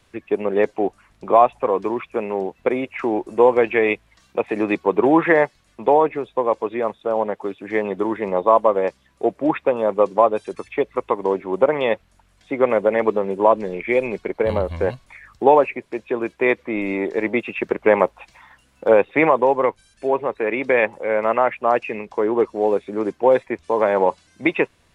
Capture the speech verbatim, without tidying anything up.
jednu lijepu gastro, društvenu priču, događaj, da se ljudi podruže, dođu, stoga pozivam sve one koji su željni druženja, zabave, opuštanja da dvadesetog četvrtog dođu u Drnje. Sigurno je da ne budu ni gladni ni žedni, pripremaju uh-huh. se lovački specijaliteti, ribići će pripremati e, svima dobro poznate ribe e, na naš način koji uvijek vole se ljudi pojesti, stoga evo, bit će